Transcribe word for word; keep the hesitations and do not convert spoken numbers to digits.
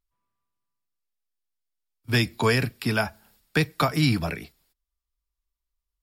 Veikko Erkkilä, Pekka Iivari.